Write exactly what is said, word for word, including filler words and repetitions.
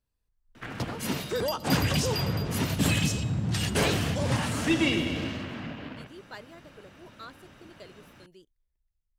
ఇది పర్యాటకులకు ఆసక్తిని కలిగిస్తుంది.